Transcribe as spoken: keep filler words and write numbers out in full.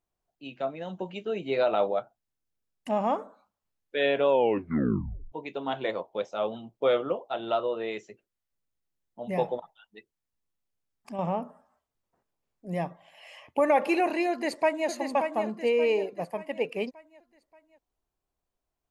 y camina un poquito y llega al agua. Ajá. Pero un poquito más lejos, pues a un pueblo al lado de ese, un Ya. poco más grande. Ajá. Ya. Bueno, aquí los ríos de España son bastante, bastante pequeños.